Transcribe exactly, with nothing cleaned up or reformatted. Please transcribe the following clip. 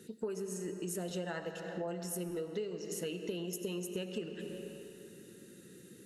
coisas exageradas que tu olha e dizer, meu Deus, isso aí tem isso, tem isso, tem aquilo.